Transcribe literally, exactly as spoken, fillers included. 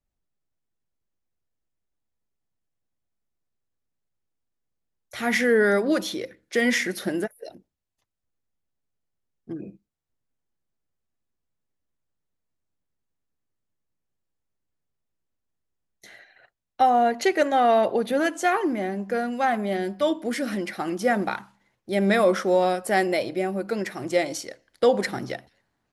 它是物体，真实存在的。嗯，呃，这个呢，我觉得家里面跟外面都不是很常见吧，也没有说在哪一边会更常见一些，都不常见。